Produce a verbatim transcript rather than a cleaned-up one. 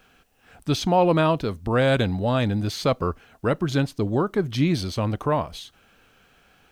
The small amount of bread and wine in this supper represents the work of Jesus on the cross.